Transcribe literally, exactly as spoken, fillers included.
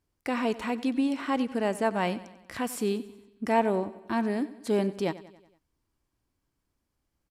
गाहाय थागिबि हारिफोरा जाबाय खासि, गार' आरो जयन्तिया।